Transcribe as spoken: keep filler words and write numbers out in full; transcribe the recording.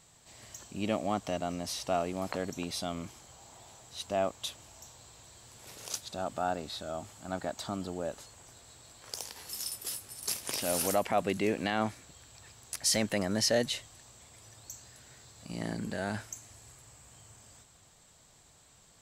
You don't want that on this style. You want there to be some stout, stout body. So, and I've got tons of width. So what I'll probably do now, same thing on this edge, and uh,